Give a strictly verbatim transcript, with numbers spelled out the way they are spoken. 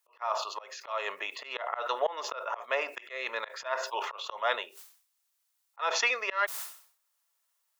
broadcasters like Sky and B T are the ones that have made the game inaccessible for so many. And I've seen the argument